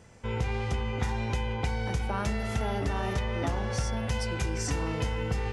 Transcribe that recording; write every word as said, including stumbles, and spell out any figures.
I found the fair light blossom to be sown.